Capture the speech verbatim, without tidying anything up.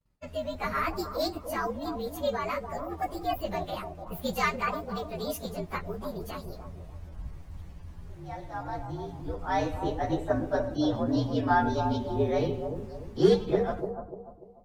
ने कहा कि एक चाउमीन बेचने वाला करोड़पति कैसे बन गया, इसकी जानकारी उन्हें प्रदेश की जनता को देनी चाहिए। जो आय से अधिक संपत्ति होने के मामले में घिर रहे एक